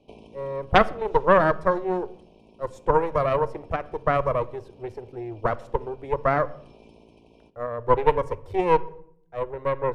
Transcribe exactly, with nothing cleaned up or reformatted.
And passing in the row, I'll tell you a story that I was impacted by that I just recently watched a movie about. Uh, but even as a kid, I remember